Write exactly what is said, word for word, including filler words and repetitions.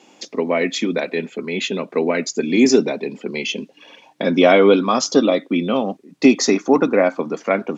provides you that information or provides the laser that information. And the I O L master, like we know, takes a photograph of the front of